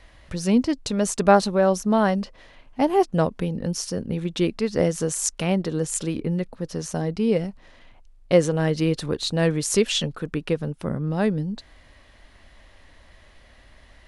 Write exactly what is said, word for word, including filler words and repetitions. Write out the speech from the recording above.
presented to Mister Butterwell's mind, and had not been instantly rejected as a scandalously iniquitous idea, as an idea to which no reception could be given for a moment.